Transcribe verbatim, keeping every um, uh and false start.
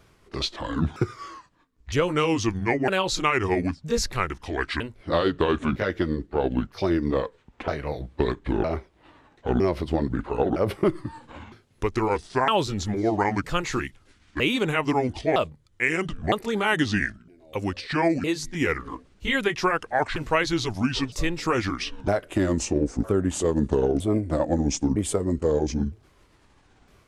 this time. Joe knows of no one else in Idaho with this kind of collection. I, I think I can probably claim that title, but uh, I don't know if it's one to be proud of. But there are thousands more around the country. They even have their own club and monthly magazine, of which Joe is the editor. Here they track auction prices of recent tin treasures. That can sold for thirty-seven thousand dollars. That one was thirty-seven thousand dollars.